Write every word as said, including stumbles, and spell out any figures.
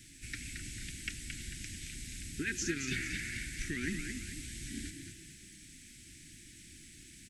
Let's, uh, try.